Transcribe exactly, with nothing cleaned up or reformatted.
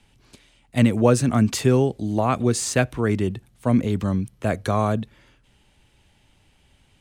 And it wasn't until Lot was separated from Abram that God